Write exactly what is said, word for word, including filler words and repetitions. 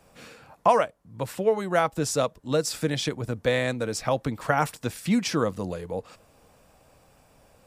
All right, before we wrap this up, let's finish it with a band that is helping craft the future of the label.